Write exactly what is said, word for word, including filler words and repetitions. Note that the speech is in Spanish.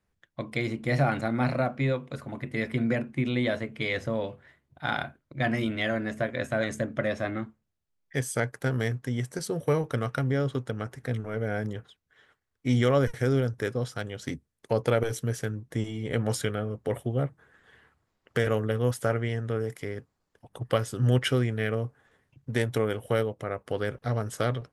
Ok, si quieres avanzar más rápido, pues como que tienes que invertirle y hace que eso ah, gane dinero en esta, esta, esta empresa, ¿no? Exactamente. Y este es un juego que no ha cambiado su temática en nueve años. Y yo lo dejé durante dos años y otra vez me sentí emocionado por jugar. Pero luego estar viendo de que ocupas mucho dinero dentro del juego para poder avanzar,